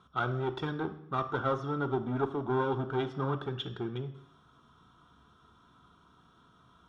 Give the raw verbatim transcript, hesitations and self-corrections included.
I'm the attendant, not the husband of a beautiful girl who pays no attention to me.